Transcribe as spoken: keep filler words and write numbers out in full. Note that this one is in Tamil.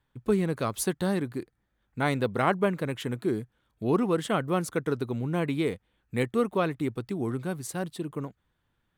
இப்ப எனக்கு அப்செட்டா இருக்கு. நான் இந்த பிராட்பேண்ட் கனெக்ஷனுக்கு ஒரு வருஷம் அட்வான்ஸ் கட்டுறதுக்கு முன்னாடியே நெட்வொர்க் குவாலிட்டிய பத்தி ஒழுங்கா விசாரிச்சிருக்கணும்.